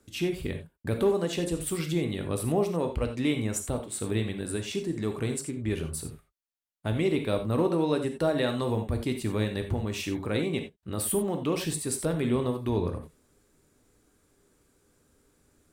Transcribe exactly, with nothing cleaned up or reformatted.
Чехия готова начать обсуждение возможного продления статуса временной защиты для украинских беженцев. Америка обнародовала детали о новом пакете военной помощи Украине на сумму до шестисот миллионов долларов.